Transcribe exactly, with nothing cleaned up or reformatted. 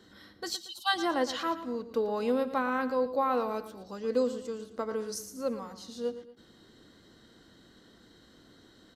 那其实算下来差不多，因为八个卦的话，组合就六十，就是八百六十四嘛。其实